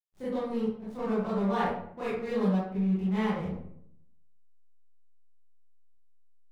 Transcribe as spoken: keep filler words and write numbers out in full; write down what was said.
It's only a sort of other life, quite real enough for you to be mad in.